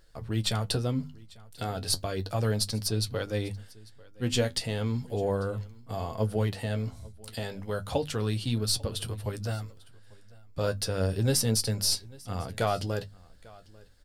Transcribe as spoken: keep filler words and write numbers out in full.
reach out to them, uh, despite other instances where they reject him or uh, avoid him, and where culturally he was supposed to avoid them. But uh, in this instance, uh, God led